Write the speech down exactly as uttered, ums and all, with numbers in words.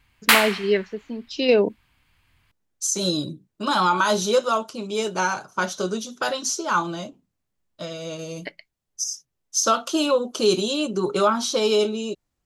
magia, você sentiu? Sim. Não, a magia do alquimia dá, faz todo o diferencial, né? É, só que o querido, eu achei ele.